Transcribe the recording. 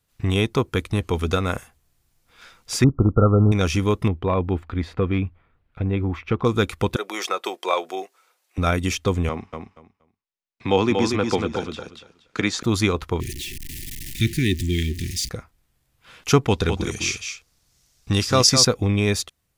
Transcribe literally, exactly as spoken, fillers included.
Nie je to pekne povedané? Si pripravený na životnú plavbu v Kristovi a nech už čokoľvek potrebuješ na tú plavbu, nájdeš to v ňom. Mohli by sme povedať, Kristus je odpoveď. Aká je tvoja otázka? Čo potrebuješ? Nechal si sa uniesť